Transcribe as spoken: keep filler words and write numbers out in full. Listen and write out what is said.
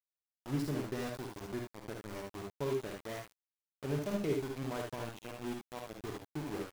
recent advances in digital technology will close that gap. And in some cases, you might find gently talking to a recruiter